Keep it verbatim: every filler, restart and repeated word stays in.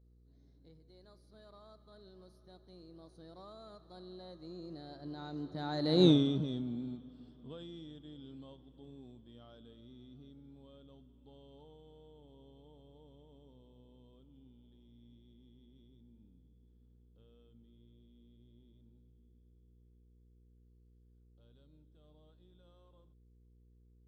اهدنا الصراط المستقيم صراط الذين أنعمت عليهم غير المغضوب عليهم ولا الضالين آمين. ألم تر إلى رب